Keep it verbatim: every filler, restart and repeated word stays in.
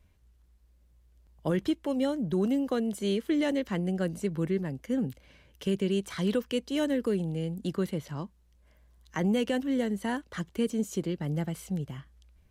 얼핏 보면 노는 건지 훈련을 받는 건지 모를 만큼 개들이 자유롭게 뛰어놀고 있는 이곳에서 안내견 훈련사 박태진 씨를 만나봤습니다.